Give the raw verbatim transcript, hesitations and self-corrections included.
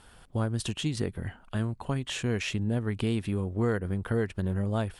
Why, Mister Cheesacre, I am quite sure she never gave you a word of encouragement in her life.